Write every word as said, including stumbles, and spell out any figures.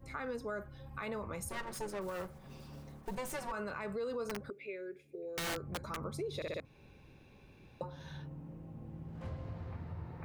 time is worth. I know what my services are worth. But this is one that I really wasn't prepared for the conversation.